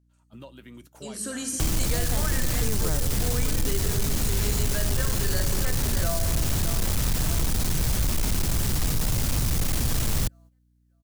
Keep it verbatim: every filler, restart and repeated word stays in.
Il sollicite également le maître Moïse et l'élévateur de la scapula.